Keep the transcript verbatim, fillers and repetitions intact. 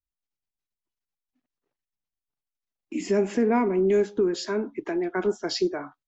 Izan zela baino ez du esan eta negarrez hasi da.